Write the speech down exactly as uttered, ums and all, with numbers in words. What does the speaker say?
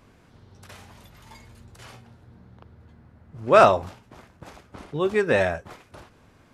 Well, look at that.